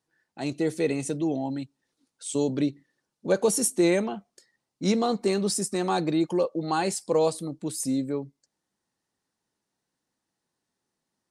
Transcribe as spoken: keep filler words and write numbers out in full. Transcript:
a interferência do homem sobre o ecossistema e mantendo o sistema agrícola o mais próximo possível